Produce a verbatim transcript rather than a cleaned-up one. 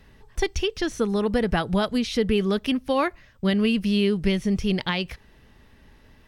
to teach us a little bit about what we should be looking for when we view Byzantine icons.